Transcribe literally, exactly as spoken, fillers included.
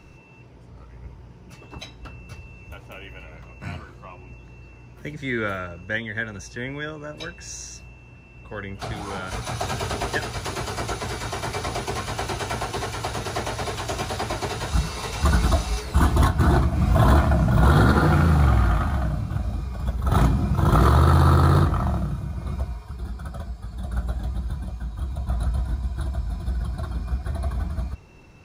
That's not even a, a battery problem. I think if you uh, bang your head on the steering wheel, that works. According to, uh, yep.